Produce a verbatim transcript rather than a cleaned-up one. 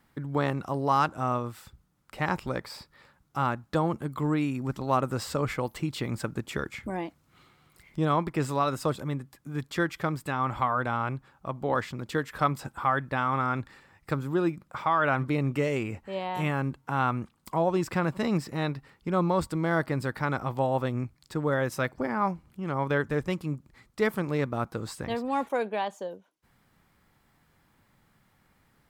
when a lot of Catholics uh, don't agree with a lot of the social teachings of the church. Right. You know, because a lot of the social, I mean, the, the church comes down hard on abortion. The church comes hard down on, comes really hard on being gay. Yeah. And um, all these kind of things. And, you know, most Americans are kind of evolving to where it's like, well, you know, they're they're thinking differently about those things. They're more progressive.